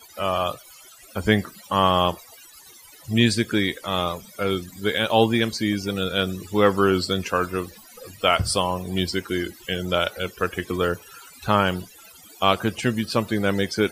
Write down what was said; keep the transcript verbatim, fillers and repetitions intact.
uh, I think uh, musically, uh, uh, the, all the M Cs and, and whoever is in charge of that song musically in that particular time uh, contribute something that makes it